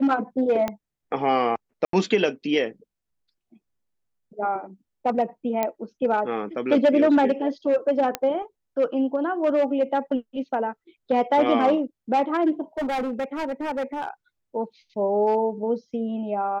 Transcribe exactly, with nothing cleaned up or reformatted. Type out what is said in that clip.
मारती है। हाँ तब उसके लगती है। हाँ तब लगती है उसके बाद। हाँ, तब फिर जब ये लोग मेडिकल स्टोर पे जाते हैं तो इनको ना वो रोक लेता पुलिस वाला, कहता है हाँ। कि भाई बैठा इन सबको गाड़ी, बैठा बैठा बैठा। ओफो वो सीन यार